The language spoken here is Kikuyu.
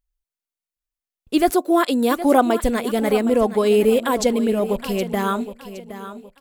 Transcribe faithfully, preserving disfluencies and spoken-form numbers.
Ithatũ kwa inya kura maita na igana rĩa mĩrongo ĩrĩ anja nĩ mĩrongo kenda.